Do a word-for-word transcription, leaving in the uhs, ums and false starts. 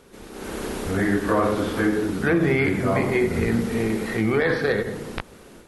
I think across the states. In the in, in, in U S A,